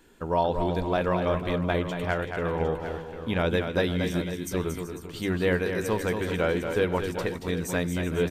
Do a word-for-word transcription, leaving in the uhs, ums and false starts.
a role who then later on going to be a major character, or you know they they use it sort of here and there. It's also because you know Third Watch is technically in the same universe